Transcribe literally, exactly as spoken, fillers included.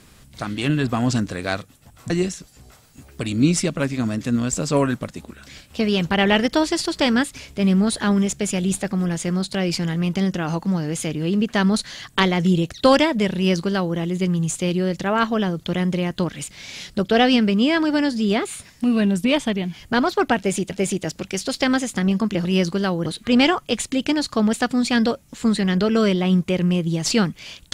también les vamos a entregar detalles, primicia prácticamente nuestra sobre el particular. Qué bien, para hablar de todos estos temas tenemos a un especialista como lo hacemos tradicionalmente en el trabajo como debe ser. Y hoy invitamos a la directora de riesgos laborales del Ministerio del Trabajo, la doctora Andrea Torres. Doctora, bienvenida, muy buenos días. Muy buenos días, Ariana. Vamos por partecitas, porque estos temas están bien complejos, riesgos laborales. Primero, explíquenos cómo está funcionando, funcionando lo de la intermediación.